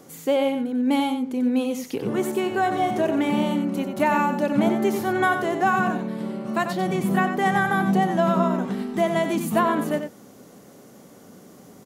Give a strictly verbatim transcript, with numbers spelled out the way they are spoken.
Se mi menti, mischi il whisky coi miei tormenti, ti addormenti su note d'oro, facce distratte la notte loro delle distanze.